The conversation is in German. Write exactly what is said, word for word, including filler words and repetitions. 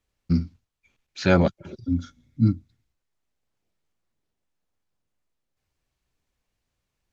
Hm. Sehr weit. Hm.